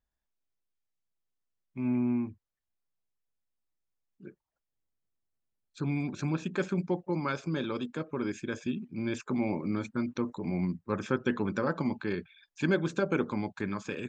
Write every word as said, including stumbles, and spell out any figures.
Mm, su, mu- su música es un poco más melódica, por decir así. No es como, no es tanto como, por eso te comentaba, como que sí me gusta, pero como que no sé,